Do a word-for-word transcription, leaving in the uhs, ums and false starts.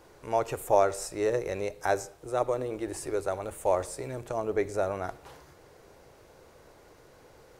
ما که فارسیه، یعنی از زبان انگلیسی به زبان فارسی این امتحان رو بگذرونن.